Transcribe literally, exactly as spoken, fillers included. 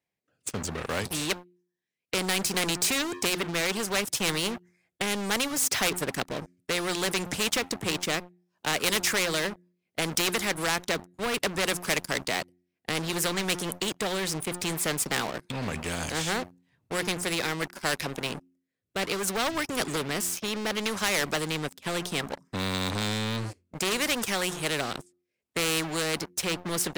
Sounds about right. Yep. In nineteen ninety-two, David married his wife Tammy, and money was tight for the couple. They were living paycheck to paycheck uh, in a trailer, and David had racked up quite a bit of credit card debt, and he was only making eight dollars and fifteen cents an hour. Oh, my gosh. Uh-huh. Working for the Armored Car Company. But it was while working at Loomis, he met a new hire by the name of Kelly Campbell. Mm-hmm. David and Kelly hit it off. They would take most of